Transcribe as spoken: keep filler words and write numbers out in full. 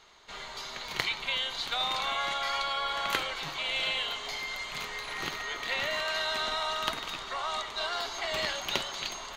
We can start again with help from the heavens.